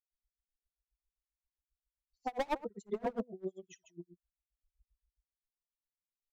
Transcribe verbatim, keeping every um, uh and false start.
Собака потеряла косточку.